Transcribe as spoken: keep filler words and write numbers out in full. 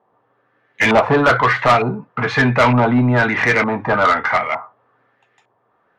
En la celda costal presenta una línea ligeramente anaranjada.